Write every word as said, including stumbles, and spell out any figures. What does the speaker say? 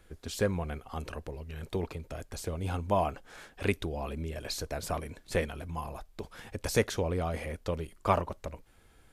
semmoinen antropologinen tulkinta, että se on ihan vaan rituaali mielessä tämän salin seinälle maalattu, että seksuaaliaiheet oli karkottanut